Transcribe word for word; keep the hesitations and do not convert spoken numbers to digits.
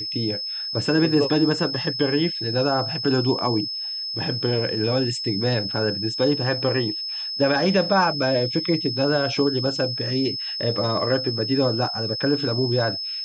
كتير. بس انا بالنسبه لي بالظبط. مثلا بحب الريف، لان انا بحب الهدوء قوي، بحب اللي هو الاستجمام، فانا بالنسبه لي بحب الريف. ده بعيدا بقى عن فكره ان انا شغلي مثلا بعيد يبقى قريب من المدينه ولا لا، انا بتكلم في العموم يعني.